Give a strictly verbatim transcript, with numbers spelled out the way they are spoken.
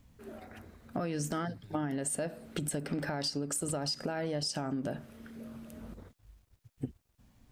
O yüzden maalesef bir takım karşılıksız aşklar yaşandı.